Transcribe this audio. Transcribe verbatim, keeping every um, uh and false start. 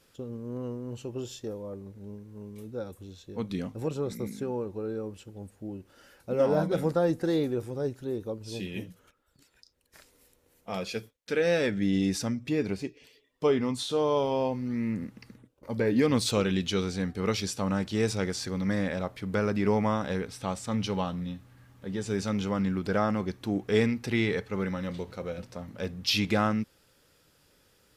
Non, non so cosa sia, guarda, non ho idea cosa sia. Oddio. Forse la stazione, quella lì mi sono confuso. Allora, no, la, la Fontana di Trevi, la Fontana di Trevi, mi sono sì. confuso. Ah, c'è Trevi, San Pietro, sì. Poi non so... Mh, vabbè, io non so religioso esempio, però ci sta una chiesa che secondo me è la più bella di Roma, e sta a San Giovanni. La chiesa di San Giovanni Luterano, che tu entri e proprio rimani a bocca aperta. È gigante.